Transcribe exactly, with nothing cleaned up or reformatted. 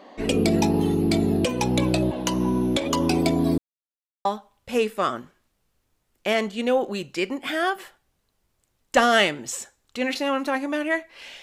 Payphone. And you know what we didn't have? Dimes. Do you understand what I'm talking about here?